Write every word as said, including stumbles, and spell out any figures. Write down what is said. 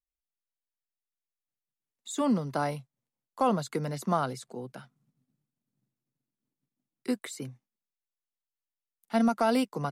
Sunnuntai, kolmaskymmenes maaliskuuta. Yksi. Hän makaa liikkumatta